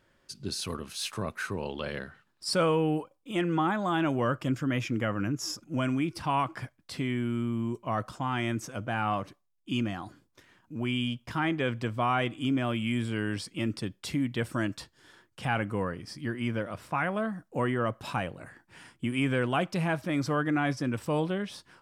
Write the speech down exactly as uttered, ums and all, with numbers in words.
this sort of structural layer? So in my line of work, information governance, when we talk to our clients about email, we kind of divide email users into two different categories. You're either a filer or you're a piler. You either like to have things organized into folders,